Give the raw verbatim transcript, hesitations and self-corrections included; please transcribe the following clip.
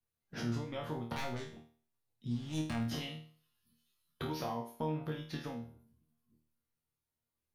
史书描述他为以一两千独扫封非之众。